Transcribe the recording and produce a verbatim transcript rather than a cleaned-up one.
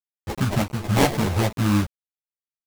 people can help you help you